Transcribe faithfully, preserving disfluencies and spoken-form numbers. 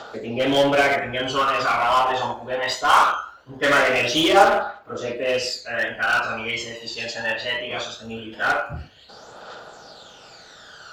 que tinguem ombra, que tinguem zones agradables on puguem estar, un tema d'energia, projectes eh, encarats a nivells d'eficiència energètica, sostenibilitat.